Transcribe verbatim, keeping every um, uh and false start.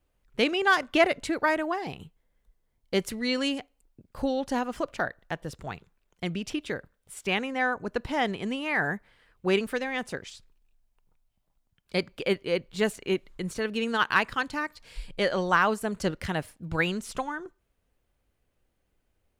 They may not get it to it right away. It's really cool to have a flip chart at this point and be teacher, standing there with the pen in the air, waiting for their answers. It, it, it just, it, instead of giving that eye contact, it allows them to kind of brainstorm